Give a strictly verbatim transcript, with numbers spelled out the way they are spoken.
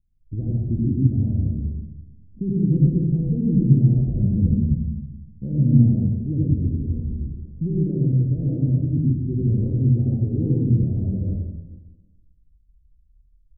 sagte die Kleine. Zwischen hätte tatsächlich Glas erkennen. Wenn schlecht weder Erzähler noch typische Forellen der Archäologen und der